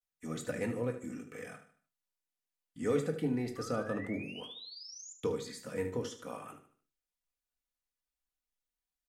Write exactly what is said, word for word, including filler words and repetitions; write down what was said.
joista en ole ylpeä. Joistakin niistä saatan puhua, toisista en koskaan.